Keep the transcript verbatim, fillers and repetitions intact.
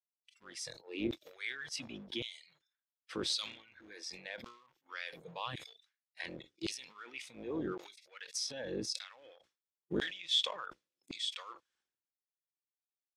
recently where to begin for someone who has never read the Bible and isn't really familiar with what it says at all. Where do you start? You start